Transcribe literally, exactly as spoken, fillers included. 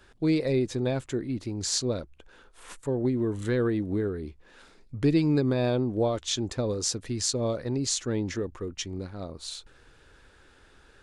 We ate, and after eating slept, for we were very weary, bidding the man watch and tell us if he saw any stranger approaching the house.